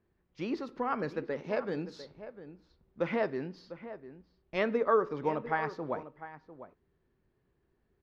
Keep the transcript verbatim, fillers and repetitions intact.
Jesus promised that the heavens, the heavens, and the earth is going to pass away.